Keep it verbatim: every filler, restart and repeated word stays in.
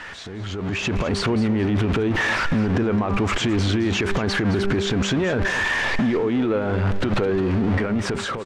Żebyście Państwo nie mieli tutaj dylematów, czy jest, żyjecie w państwie bezpiecznym, czy nie. I o ile tutaj granice wschodnie